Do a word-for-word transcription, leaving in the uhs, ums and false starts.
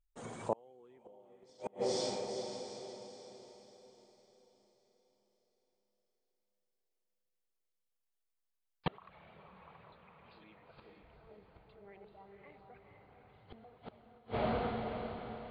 Holy balls.